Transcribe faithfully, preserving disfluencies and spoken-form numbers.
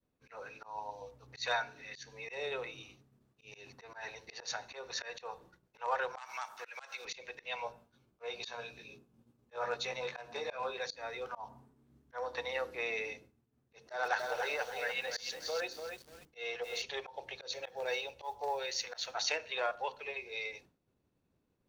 lo, lo, lo que sean eh, sumideros y, y el tema de limpieza de zanqueo que se ha hecho en los barrios más, más problemáticos que siempre teníamos por ahí, que son el, el, el Barrio Cheni y el Cantera. Hoy, gracias a Dios, no, no hemos tenido que estar a las corridas por ahí en esos sectores. Eh, lo que sí tuvimos complicaciones por ahí un poco es en la zona céntrica de Apóstoles, eh,